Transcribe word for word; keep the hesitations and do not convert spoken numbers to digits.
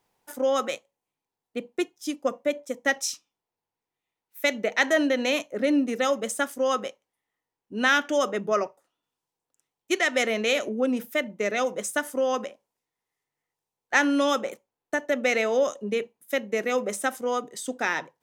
Froɓe ɗe pecci ko pecce tati, fedde adande nde rendi rewɓe safroɓe natoɓe bolok, ɗiɗaɓere nde woni fedde rewɓe safroɓe ɗannoɓe, tataɓere o nde fedde rewɓe safroɓe sukaɓe.